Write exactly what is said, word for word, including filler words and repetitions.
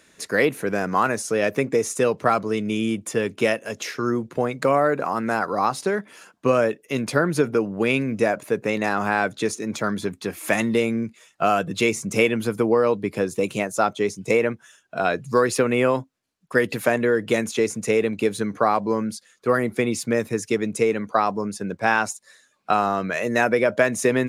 It's great for them, honestly. I think they still probably need to get a true point guard on that roster. But in terms of the wing depth that they now have, just in terms of defending uh, the Jason Tatums of the world, because they can't stop Jason Tatum, uh, Royce O'Neal, great defender against Jason Tatum, gives him problems. Dorian Finney-Smith has given Tatum problems in the past. Um, and now they got Ben Simmons,